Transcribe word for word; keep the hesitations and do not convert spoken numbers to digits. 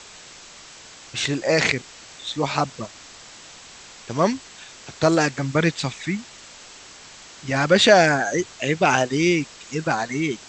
مش للاخر، تسلقه حبه. تمام. هتطلع الجمبري تصفيه يا باشا. عي- عيب عليك، عيب عليك.